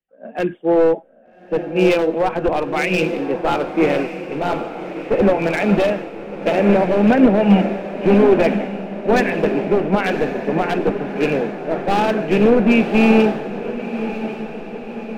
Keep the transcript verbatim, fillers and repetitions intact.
ألف وثلاثمئة وواحد وأربعين اللي صارت فيها الإمام سألوا من عنده فإنه من هم جنودك؟ وين عندك جنود؟ ما عندك ما عندك جنود. فقال جنودي في